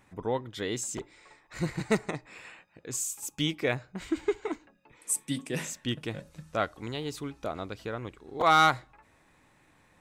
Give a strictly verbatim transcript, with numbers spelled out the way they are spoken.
Брок, Джесси. Спика. Спика. Спика. Так, у меня есть ульта, надо херануть. Уа!